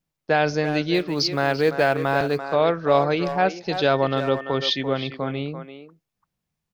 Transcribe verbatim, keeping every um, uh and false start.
در زندگی روزمره در محل کار راههایی هست که جوانان را پشتیبانی کنیم؟